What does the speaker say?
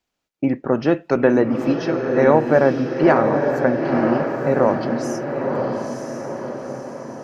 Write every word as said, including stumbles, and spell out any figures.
Il progetto dell'edificio è opera di Piano, Franchini e Rogers.